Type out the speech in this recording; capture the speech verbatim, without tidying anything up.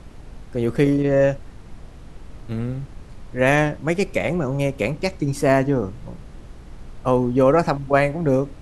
Còn nhiều khi ừ, ra mấy cái cảng mà ông nghe cảng Cát Tiên Sa chưa? Ừ, vô đó tham quan cũng được.